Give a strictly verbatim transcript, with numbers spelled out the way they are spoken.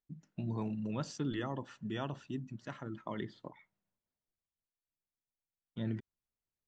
م- ممثل يعرف بيعرف يدي مساحة للي حواليه الصراحة. يعني